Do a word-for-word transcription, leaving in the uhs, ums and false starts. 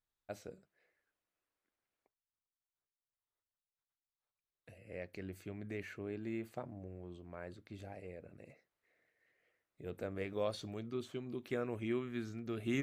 Essa é aquele filme deixou ele famoso, mais do que já era, né? Eu também gosto muito dos filmes do Keanu Reeves, do